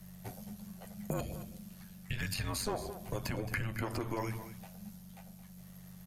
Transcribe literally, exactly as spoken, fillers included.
Oh ! il est innocent, interrompit le père Tabaret.